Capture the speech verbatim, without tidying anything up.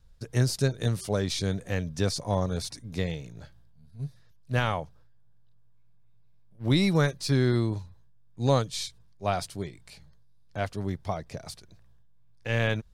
instant inflation and dishonest gain. Mm-hmm. Now, we went to lunch last week after we podcasted, and